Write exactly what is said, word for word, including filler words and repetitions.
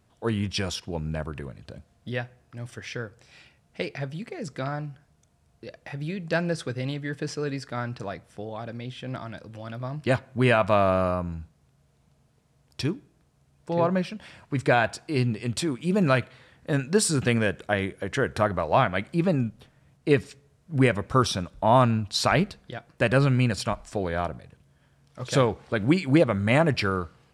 or you just will never do anything. Yeah, no, for sure. Hey, have you guys gone, have you done this with any of your facilities, gone to like full automation on one of them? Yeah, we have um, two full two. automation. We've got in, in two, even like, and this is the thing that I, I try to talk about a lot. Like, even if we have a person on site, yeah. that doesn't mean it's not fully automated. Okay. So like we, we have a manager